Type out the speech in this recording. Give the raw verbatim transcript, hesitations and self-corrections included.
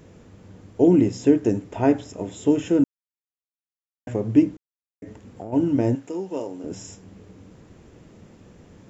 Only certain types of social have a big impact on mental wellness.